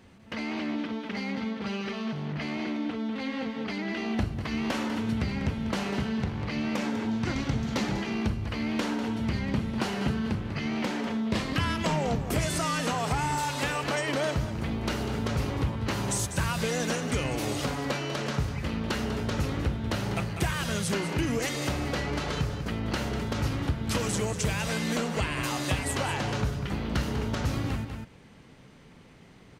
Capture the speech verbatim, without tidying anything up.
You're driving me wild, that's right.